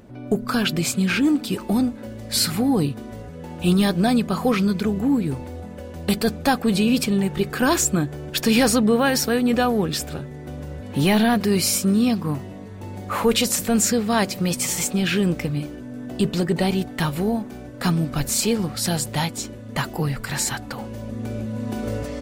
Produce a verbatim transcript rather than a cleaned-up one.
У каждой снежинки он свой, и ни одна не похожа на другую. Это так удивительно и прекрасно, что я забываю свое недовольство. Я радуюсь снегу, хочется танцевать вместе со снежинками и благодарить того, кому под силу создать такую красоту.